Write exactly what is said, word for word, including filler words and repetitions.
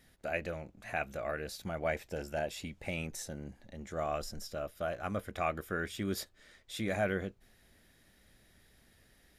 I don't have the artist. My wife does that. She paints and, and draws and stuff. I, I'm a photographer. She was, she had her